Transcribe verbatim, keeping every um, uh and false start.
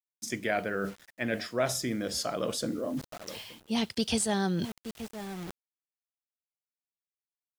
together and addressing this silo syndrome. Yeah, because um, because um.